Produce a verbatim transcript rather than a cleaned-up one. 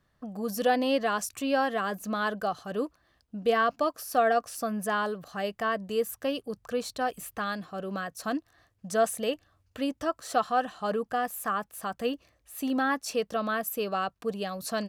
गुज्रने राष्ट्रिय राजमार्गहरू व्यापक सडक सञ्जाल भएका देशकै उत्कृष्ट स्थानहरूमा छन् जसले पृथक सहरहरूका साथसाथै सीमा क्षेत्रमा सेवा पुऱ्याउँछन्।